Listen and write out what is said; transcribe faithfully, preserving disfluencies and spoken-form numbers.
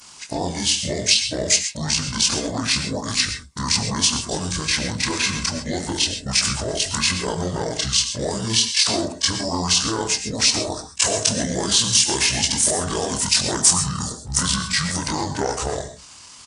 On this most, most bruising, discoloration, or itching, there's a risk of unintentional injection into a blood vessel, which can cause vision abnormalities, blindness, stroke, temporary scabs, or scarring. Talk to a licensed specialist to find out if it's right for you. Visit Juvederm dot com.